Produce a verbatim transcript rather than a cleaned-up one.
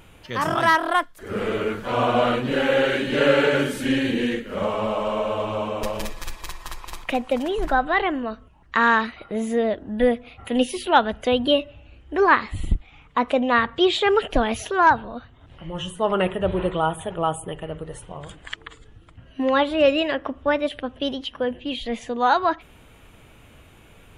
Arrarat. Kada mi izgovaramo a, z, b, to nisu slova, to je glas. A kad napišemo, to je slovo. A može slovo nekada bude glasa, glas nekada bude slovo? Može jedino ako pojedeš papirić koji piše slovo.